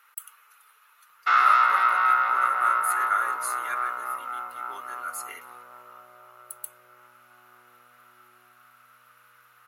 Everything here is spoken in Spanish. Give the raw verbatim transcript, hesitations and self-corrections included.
La cuarta temporada será el cierre definitivo de la serie.